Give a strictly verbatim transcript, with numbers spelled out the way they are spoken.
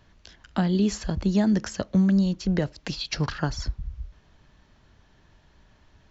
алиса от яндекса умнее тебя в тысячу раз